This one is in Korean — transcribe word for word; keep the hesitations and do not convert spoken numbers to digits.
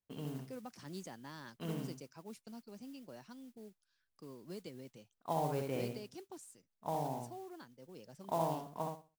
음. 학교를 막 다니잖아. 그러면서 음. 이제 가고 싶은 학교가 생긴 거야. 한국 그 외대 외대. 어, 외대. 외대 캠퍼스. 어. 서울은 안 되고 얘가 성적이. 어, 어.